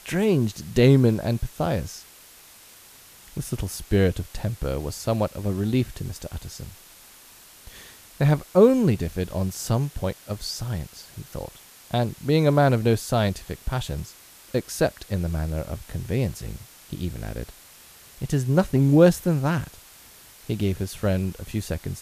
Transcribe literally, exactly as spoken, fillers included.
estranged Damon and Pythias. This little spirit of temper was somewhat of a relief to Mister Utterson. They have only differed on some point of science, he thought, and being a man of no scientific passions, except in the manner of conveyancing, he even added, it is nothing worse than that. He gave his friend a few seconds